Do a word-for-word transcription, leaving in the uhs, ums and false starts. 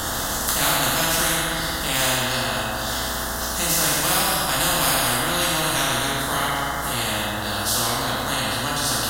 out in the country, and uh, he's like, well, I know I, I really want to have a good crop, and uh, so I'm going to plant as much as I